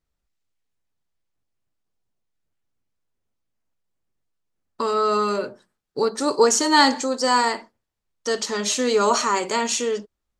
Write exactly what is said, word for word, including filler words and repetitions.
呃，我住，我现在住在的城市有海，但是